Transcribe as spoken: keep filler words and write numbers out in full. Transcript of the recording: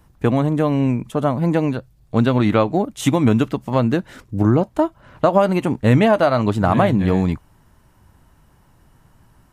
병원 행정처장, 행정원장으로 일하고 직원 면접도 뽑았는데 몰랐다? 라고 하는 게 좀 애매하다라는 것이 남아있는 네, 네. 여운이고.